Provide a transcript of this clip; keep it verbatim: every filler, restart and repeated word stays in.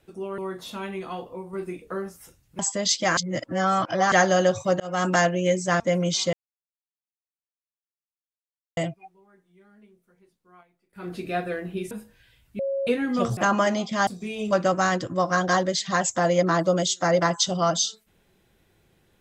The Lord shining all over the earth. هستش که جلال خداوند بر روی زمین میشه. زمانی که خداوند واقعا قلبش هست برای مردمش، برای بچه هاش.